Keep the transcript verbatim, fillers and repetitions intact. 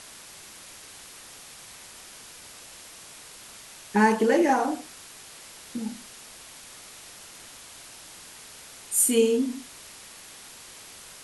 Ah, que legal. Sim.